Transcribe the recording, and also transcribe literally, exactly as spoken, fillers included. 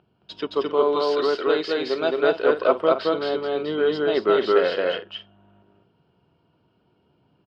to propose replacing the method of approximate nearest neighbor search.